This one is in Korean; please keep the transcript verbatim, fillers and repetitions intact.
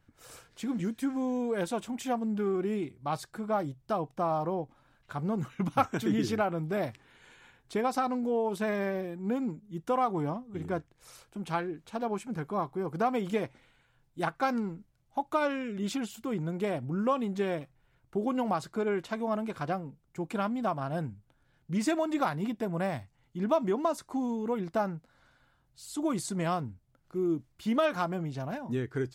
지금 유튜브에서 청취자분들이 마스크가 있다 없다로 갑론을박 중이시라는데 제가 사는 곳에는 있더라고요. 그러니까 예. 좀 잘 찾아보시면 될 것 같고요. 그다음에 이게 약간 헛갈리실 수도 있는 게 물론 이제 보건용 마스크를 착용하는 게 가장 좋긴 합니다만은 미세먼지가 아니기 때문에 일반 면 마스크로 일단 쓰고 있으면 그 비말 감염이잖아요. 예, 그렇죠.